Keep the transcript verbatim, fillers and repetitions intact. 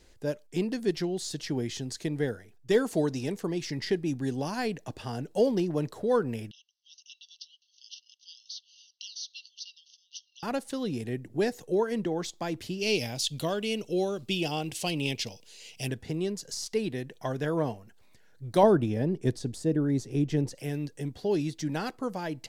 that individual situations can vary. Therefore, the information should be relied upon only when coordinated, not affiliated with or endorsed by P A S, Guardian, or Beyond Financial, and opinions stated are their own. Guardian, its subsidiaries, agents, and employees do not provide